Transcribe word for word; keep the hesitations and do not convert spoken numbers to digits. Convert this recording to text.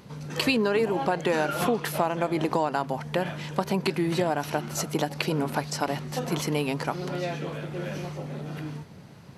Kvinnor i Europa dör fortfarande av illegala aborter. Vad tänker du göra för att se till att kvinnor faktiskt har rätt till sin egen kropp?